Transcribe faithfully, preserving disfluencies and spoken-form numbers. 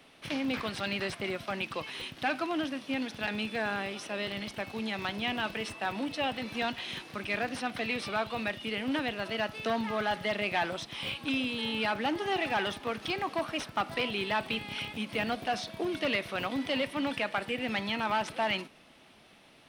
eme con sonido estereofónico. Tal como nos decía nuestra amiga Isabel en esta cuña, mañana presta mucha atención porque Radio San Feliu se va a convertir en una verdadera tómbola de regalos. Y hablando de regalos, ¿por qué no coges papel y lápiz y te anotas un teléfono? Un teléfono que a partir de mañana va a estar en